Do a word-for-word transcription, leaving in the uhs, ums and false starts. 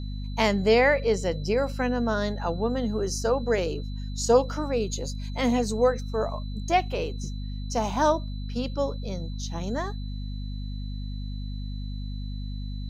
And there is a dear friend of mine, a woman who is so brave, so courageous, and has worked for decades to help people in China.